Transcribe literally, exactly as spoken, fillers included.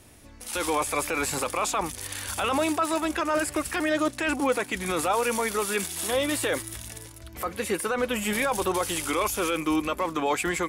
do tego Was teraz serdecznie zapraszam. A na moim bazowym kanale z klockami Lego też były takie dinozaury, moi drodzy. No i wiecie, faktycznie cena mnie to zdziwiła, bo to było jakieś grosze rzędu, naprawdę było osiemdziesiąt